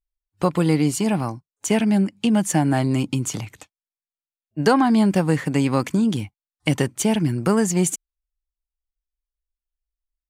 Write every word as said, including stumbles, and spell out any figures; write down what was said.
Популяризировал термин «эмоциональный интеллект». До момента выхода его книги этот термин был известен